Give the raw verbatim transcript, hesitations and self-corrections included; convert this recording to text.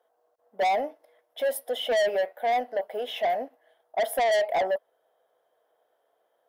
Then, choose to share your current location or select a location.